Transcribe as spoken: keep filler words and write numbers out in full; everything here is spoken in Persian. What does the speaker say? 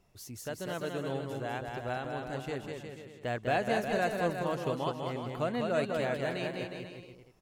سیصد و نود و نه ضبط و منتشر. در بعضی از پلتفرم‌ها شما امکان لایک کردن این